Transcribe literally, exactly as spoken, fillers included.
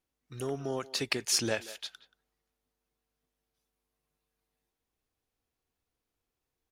No more tickets left.